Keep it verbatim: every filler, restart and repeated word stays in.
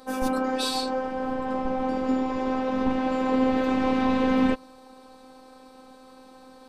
Of course.